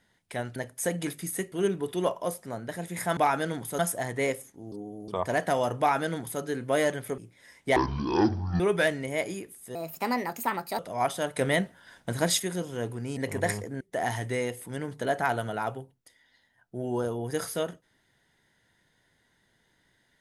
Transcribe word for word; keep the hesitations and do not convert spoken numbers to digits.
كانت انك تسجل فيه ست طول البطوله، اصلا دخل فيه خمسه اربعه منهم قصاد خمس اهداف، صح. وثلاثه واربعه منهم قصاد البايرن في يعني ربع النهائي في في ثمانية او تسعة ماتشات او عشرة كمان، ما دخلش فيه غير جونين، انك دخل مهم. انت اهداف ومنهم ثلاثه على ملعبه و... وتخسر.